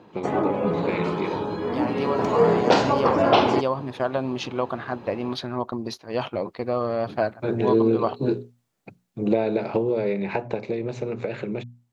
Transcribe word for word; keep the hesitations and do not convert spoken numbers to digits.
بالضبط، متخيّل كده. يعني دي برضه يعني هي وهم هي وهم فعلًا مش اللي هو كان حد قديم مثلًا هو كان بيستريح له أو كده فعلًا، ال وهو كان بيروح له. ال لا، لأ، هو يعني حتى هتلاقي مثلًا في آخر مشهد